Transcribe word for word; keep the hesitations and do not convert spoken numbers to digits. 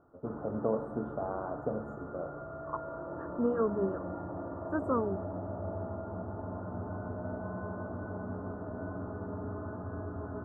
是很多师侠这样子的。没有没有，这种